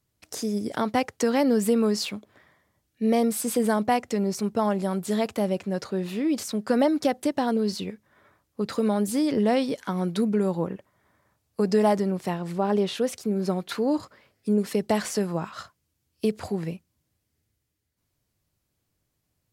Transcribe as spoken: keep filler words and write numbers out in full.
qui impacteraient nos émotions. Même si ces impacts ne sont pas en lien direct avec notre vue, ils sont quand même captés par nos yeux. Autrement dit, l'œil a un double rôle. Au-delà de nous faire voir les choses qui nous entourent, il nous fait percevoir, éprouver.